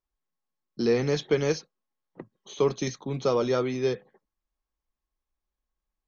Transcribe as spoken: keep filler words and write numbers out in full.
Lehenespenez, zortzi hizkuntza baliabide